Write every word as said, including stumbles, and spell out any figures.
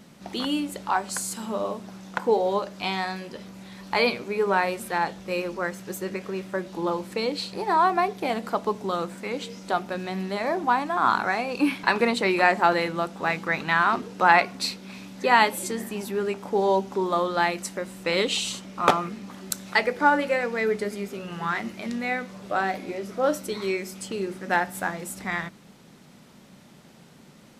These are so cool, and I didn't realize that they were specifically for glowfish. You know, I might get a couple glowfish, dump them in there. Why not, right? I'm gonna show you guys how they look like right now, but yeah, it's just these really cool glow lights for fish. Um, I could probably get away with just using one in there, but you're supposed to use two for that size tank.